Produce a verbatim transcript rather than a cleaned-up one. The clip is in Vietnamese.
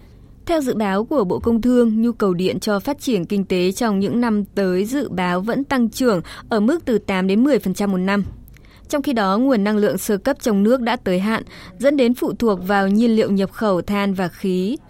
Theo dự báo của Bộ Công Thương, nhu cầu điện cho phát triển kinh tế trong những năm tới dự báo vẫn tăng trưởng ở mức từ tám đến mười phần trăm một năm. Trong khi đó, nguồn năng lượng sơ cấp trong nước đã tới hạn, dẫn đến phụ thuộc vào nhiên liệu nhập khẩu than và khí